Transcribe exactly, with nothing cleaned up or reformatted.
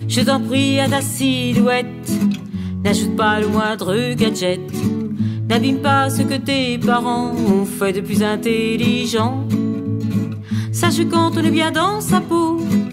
Je t'en prie à ta silhouette, n'ajoute pas le moindre gadget, n'abîme pas ce que tes parents ont fait de plus intelligent. Sache quand on est bien dans sa peau,